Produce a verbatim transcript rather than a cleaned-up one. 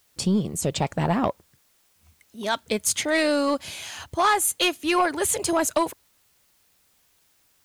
teens. So check that out. Yep, it's true. Plus, if you are listening to us over